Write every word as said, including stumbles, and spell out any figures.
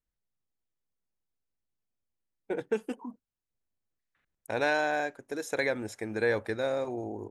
انا كنت لسه راجع من اسكندريه وكده،